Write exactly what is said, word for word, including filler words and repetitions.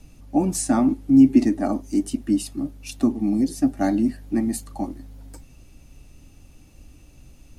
Он сам не передал эти письма, чтобы мы разобрали их на месткоме.